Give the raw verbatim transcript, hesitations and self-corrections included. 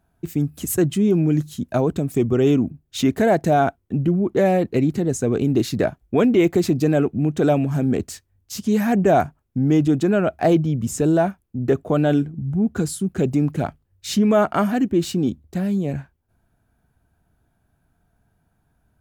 Nufin kitsa juyin mulki a watan Fabrairu shekara ta dubu ɗaya da ɗari tara da saba'in da shida, wanda ya kashe Janar Murtala Muhammad, ciki har da Major General I D Bisalla da Colonel Buka Suka Dimka, shi ma an harbe shi ne ta hanyar